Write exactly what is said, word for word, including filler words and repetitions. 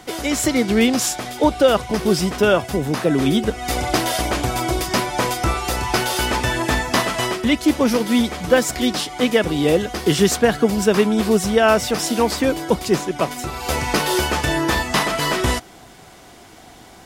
Et c'est les Dreams, auteurs-compositeurs pour Vocaloid. L'équipe aujourd'hui d'Askrich et Gabriel. Et j'espère que vous avez mis vos I A sur silencieux. Ok, c'est parti.